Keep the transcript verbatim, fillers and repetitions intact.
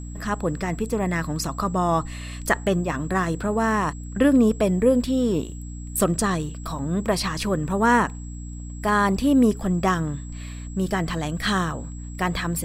นะคะผลการพิจารณาของสคบจะเป็นอย่างไรเพราะว่าเรื่องนี้เป็นเรื่องที่สนใจของประชาชนเพราะว่าการที่มีคนดังมีการแถลงข่าวการทำ